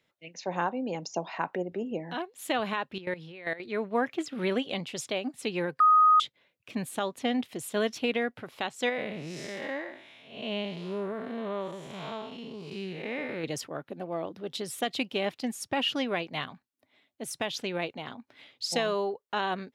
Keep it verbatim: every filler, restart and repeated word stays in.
Thanks for having me. I'm so happy to be here. I'm so happy you're here. Your work is really interesting. So you're a coach, consultant, facilitator, professor. Greatest work in the world, which is such a gift, and especially right now. Especially right now. So, um,